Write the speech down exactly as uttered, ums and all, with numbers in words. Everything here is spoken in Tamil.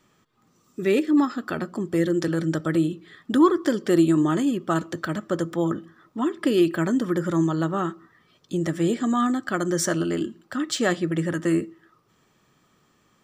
வேகமாக கடக்கும் பேருந்தில் இருந்தபடி தூரத்தில் தெரியும் மலையை பார்த்து கடப்பது போல் வாழ்க்கையை கடந்து விடுகிறோம் அல்லவா? இந்த வேகமான கடந்து செல்லலில் காட்சியாகி விடுகிறது